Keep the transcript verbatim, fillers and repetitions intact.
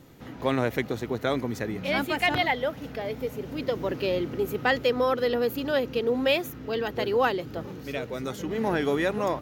con los efectos secuestrados en comisaría. Es decir, cambia la lógica de este circuito, porque el principal temor de los vecinos es que en un mes vuelva a estar igual esto. Mira, cuando asumimos el gobierno,